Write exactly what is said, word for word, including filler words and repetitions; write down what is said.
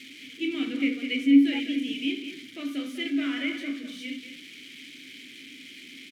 in modo che con dei sensori visivi possa osservare ciò che ci